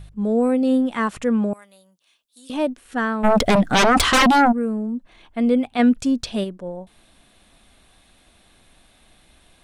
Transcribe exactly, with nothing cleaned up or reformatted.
Morning after morning, he had found an untidy room and an empty table.